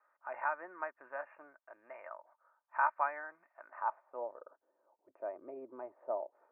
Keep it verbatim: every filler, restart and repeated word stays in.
I have in my possession a nail, half iron and half silver, which I made myself.